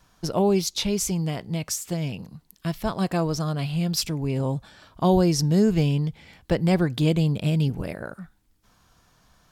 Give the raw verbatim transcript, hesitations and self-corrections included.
was always chasing that next thing. I felt like I was on a hamster wheel, always moving, but never getting anywhere.